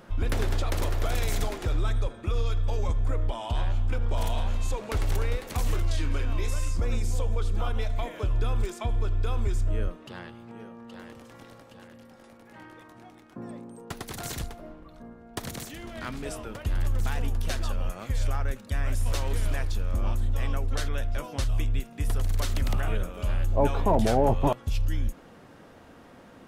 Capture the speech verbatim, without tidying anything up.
Let the chopper bang on you like a blood or a cripper, flipper. So much bread, I'm a gymnast. Made so much money off of dummies, off of dummies. Yeah, gang. I'm Mister Body Catcher, Slaughter Gang Soul Snatcher. Ain't no regular F one fifty, this a fucking rapper. Oh, come on. Street